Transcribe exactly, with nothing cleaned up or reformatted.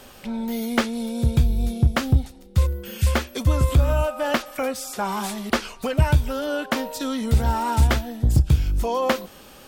Me. It was love at first sight when I looked into your eyes. For